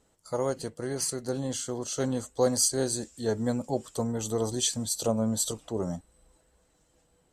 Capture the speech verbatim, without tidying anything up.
Хорватия приветствует дальнейшие улучшения в плане связи и обмена опытом между различными странами и структурами.